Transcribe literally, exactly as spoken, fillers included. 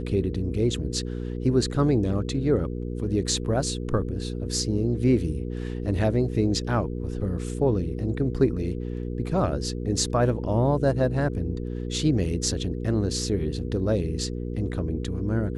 complicated engagements, he was coming now to Europe for the express purpose of seeing Vivi and having things out with her fully and completely, because, in spite of all that had happened, she made such an endless series of delays in coming to America.